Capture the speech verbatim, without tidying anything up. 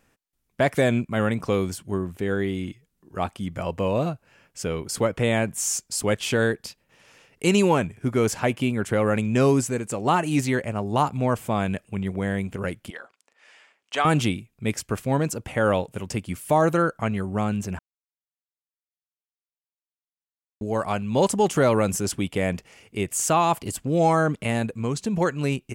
Back then, my running clothes were very Rocky Balboa. So sweatpants, sweatshirt. Anyone who goes hiking or trail running knows that it's a lot easier and a lot more fun when you're wearing the right gear. Janji makes performance apparel that'll take you farther on your runs and wore on multiple trail runs this weekend. It's soft, it's warm, and most importantly,